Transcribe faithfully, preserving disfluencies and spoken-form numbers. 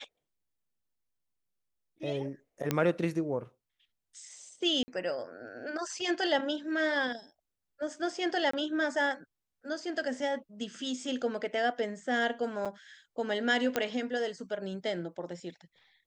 El, el Mario tres D World. Sí, pero no siento la misma, no, no siento la misma, o sea, no siento que sea difícil como que te haga pensar como, como el Mario, por ejemplo, del Super Nintendo, por decirte.